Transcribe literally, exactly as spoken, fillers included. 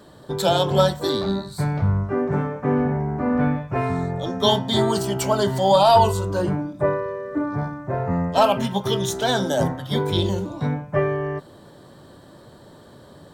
in times like these. I'm gonna be with you twenty-four hours a day. A lot of people couldn't stand that, but you can.